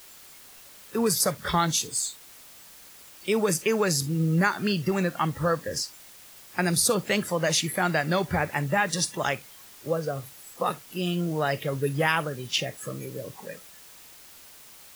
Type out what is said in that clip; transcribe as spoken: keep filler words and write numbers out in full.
it was subconscious. It was, it was not me doing it on purpose. And I'm so thankful that she found that notepad. And that just like was a fucking like a reality check for me real quick.